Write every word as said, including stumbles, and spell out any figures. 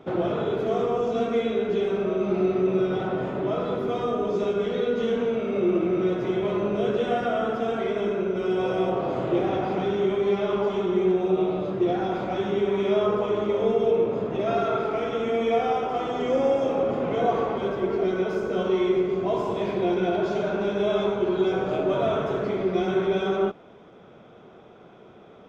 والفوز بالجنة والفوز بالجنة والنجاة من النار يا حي يا قيوم يا حي يا قيوم يا حي يا قيوم برحمتك نستغيث أصلح لنا شأننا كله ولا تكلنا إلى